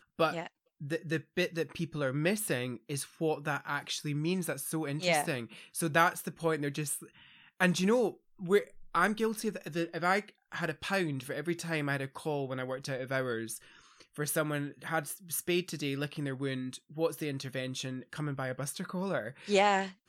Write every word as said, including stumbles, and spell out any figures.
But yeah. the the bit that people are missing is what that actually means. That's so interesting. Yeah. So that's the point. They're just, and you know, we're I'm guilty of the, if I had a pound for every time I had a call when I worked out of hours for someone had spayed today, licking their wound, what's the intervention? Coming by a Buster Collar. Yeah.